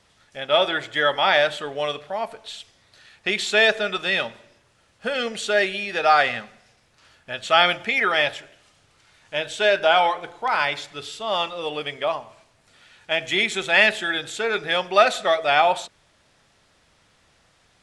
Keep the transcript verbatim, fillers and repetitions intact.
And others, Jeremias, or one of the prophets. He saith unto them, Whom say ye that I am? And Simon Peter answered, and said, Thou art the Christ, the Son of the living God. And Jesus answered and said unto him, Blessed art thou,